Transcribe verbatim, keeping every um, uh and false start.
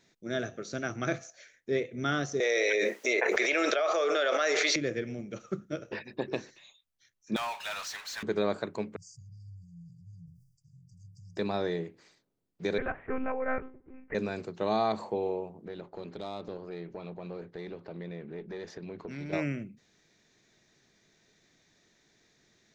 una de las personas más, eh, más eh, que tiene un trabajo uno de los más difíciles del mundo. No, claro, siempre, siempre trabajar con tema de, de relación laboral interna dentro del trabajo, de los contratos, de bueno, cuando despedirlos también eh, de- debe ser muy complicado. Mm.